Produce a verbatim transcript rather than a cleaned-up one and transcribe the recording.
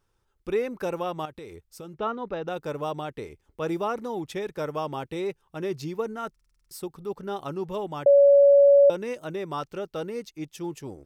પ્રેમ કરવા માટે, સંતાનો પેદા કરવા માટે, પરિવારનો ઉછેર કરવા માટે અને જીવનના સુખ દુઃખના અનુભવ માટે તને અને માત્ર તને જ ઇચ્છું છું.